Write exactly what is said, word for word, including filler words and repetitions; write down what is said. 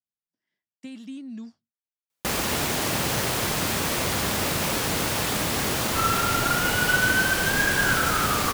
Det er lige nu.